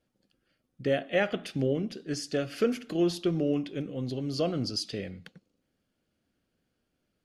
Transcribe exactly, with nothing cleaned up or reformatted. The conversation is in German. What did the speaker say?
Der Erdmond ist der fünftgrößte Mond in unserem Sonnensystem.